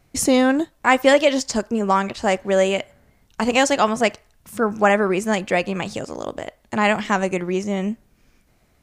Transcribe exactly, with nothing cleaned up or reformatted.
soon. I feel like it just took me longer to like really, I think I was like almost like for whatever reason like dragging my heels a little bit, and I don't have a good reason